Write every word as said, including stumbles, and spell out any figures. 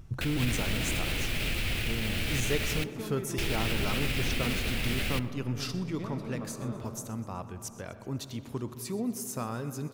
König seines Tages. sechsundvierzig Jahre lang bestand die DEFA mit ihrem Studiokomplex in Potsdam-Babelsberg und die Produktionszahlen sind